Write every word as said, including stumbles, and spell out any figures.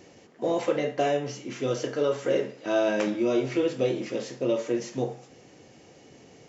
more often than times if your circle of friend uh you are influenced by if your circle of friends smoke